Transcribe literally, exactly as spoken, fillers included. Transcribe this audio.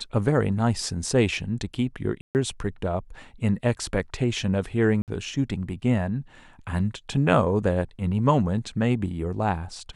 a very nice sensation to keep your ears pricked up in expectation of hearing the shooting begin, and to know that any moment may be your last.